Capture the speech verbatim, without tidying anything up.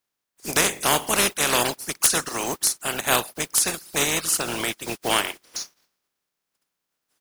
They operate along fixed routes and have fixed fares and meeting points.